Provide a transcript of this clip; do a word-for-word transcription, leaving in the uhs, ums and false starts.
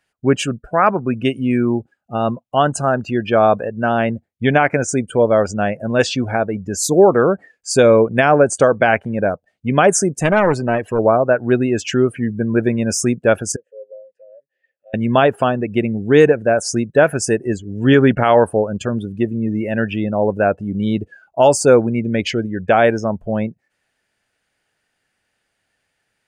which would probably get you um, on time to your job at nine. You're not going to sleep twelve hours a night unless you have a disorder. So now let's start backing it up. You might sleep ten hours a night for a while. That really is true if you've been living in a sleep deficit for a long time. And you might find that getting rid of that sleep deficit is really powerful in terms of giving you the energy and all of that that you need. Also, we need to make sure that your diet is on point.